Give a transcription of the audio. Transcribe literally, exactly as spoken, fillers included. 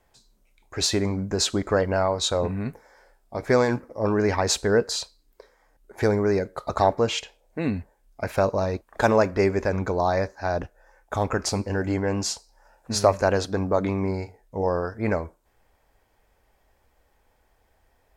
proceeding this week right now. So mm-hmm. I'm feeling on really high spirits, feeling really ac- accomplished. Mm. I felt like, kind of like David and Goliath, had conquered some inner demons, mm. stuff that has been bugging me, or, you know,